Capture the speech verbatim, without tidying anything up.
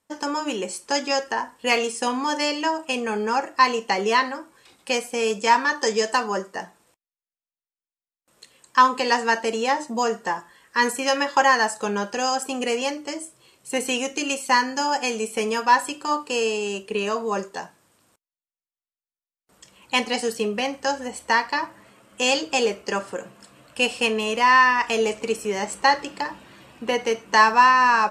Automóviles Toyota realizó un modelo en honor al italiano que se llama Toyota Volta. Aunque las baterías Volta han sido mejoradas con otros ingredientes, se sigue utilizando el diseño básico que creó Volta. Entre sus inventos destaca el electróforo, que genera electricidad estática, detectaba